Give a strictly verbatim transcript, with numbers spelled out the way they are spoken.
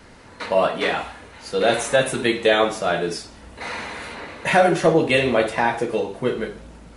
But yeah, so that's that's the big downside, is having trouble getting my tactical equipment